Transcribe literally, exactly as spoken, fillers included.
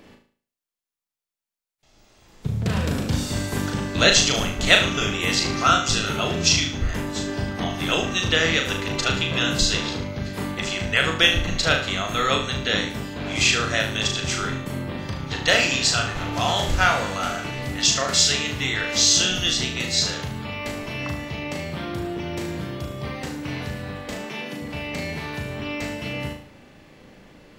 Let's join Kevin Mooney as he climbs in an old shooting house on the opening day of the Kentucky gun season. If you've never been to Kentucky on their opening day, you sure have missed a treat. Today he's hunting a long power line and starts seeing deer as soon as he gets set.